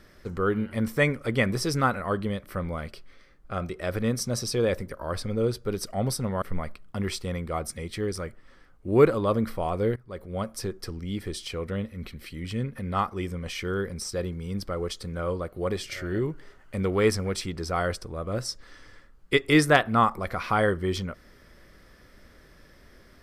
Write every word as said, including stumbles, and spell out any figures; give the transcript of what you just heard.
the burden. And the thing, again, this is not an argument from like um, the evidence necessarily. I think there are some of those, but it's almost an argument from like understanding God's nature. Is like, would a loving father like want to, to leave his children in confusion and not leave them a sure and steady means by which to know like what is true and the ways in which he desires to love us? It, is that not like a higher vision of